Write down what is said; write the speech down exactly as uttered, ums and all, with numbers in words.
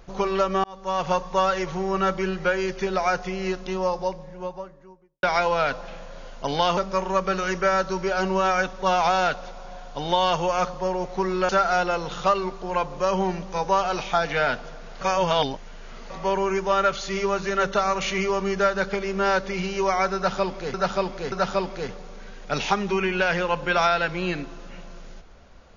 كلما طاف الطائفون بالبيت العتيق وضجوا بالدعوات. الله قرب العباد بأنواع الطاعات. الله أكبر كل سأل الخلق ربهم قضاء الحاجات. الله أكبر رضا نفسه وزنة عرشه ومداد كلماته وعدد خلقه. خلقه. خلقه. الحمد لله رب العالمين.